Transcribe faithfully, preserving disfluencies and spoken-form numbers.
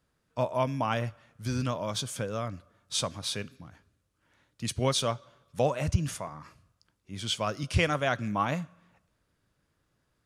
og om mig vidner også faderen, som har sendt mig. De spurgte så, hvor er din far? Jesus svarede, I kender hverken mig